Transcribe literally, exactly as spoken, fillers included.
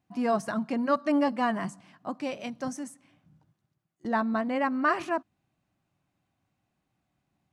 Dios, aunque no tenga ganas. Ok, entonces la manera más rápida